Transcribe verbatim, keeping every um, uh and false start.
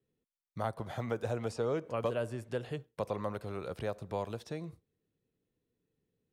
معكم محمد أهل مسعود وعبد العزيز دلحي بطل المملكة في رياضة الباور ليفتنج.